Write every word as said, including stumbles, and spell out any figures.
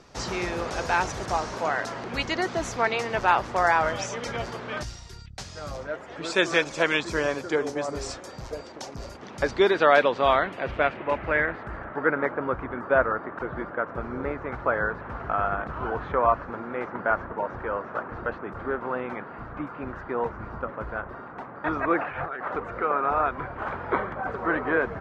to a basketball court. We did it this morning in about four hours. Who says the entertainment industry ain't a dirty business? As good as our idols are as basketball players, we're going to make them look even better because we've got some amazing players uh, who will show off some amazing basketball skills, like especially dribbling and deking skills and stuff like that. Just look like what's going on. It's pretty good.